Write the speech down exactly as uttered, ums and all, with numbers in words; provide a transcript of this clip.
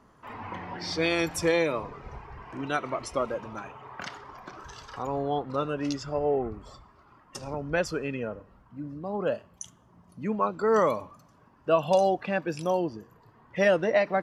Chantel, we're not about to start that tonight. I don't want none of these hoes. And I don't mess with any of them. You know that. You my girl. The whole campus knows it. Hell, they act like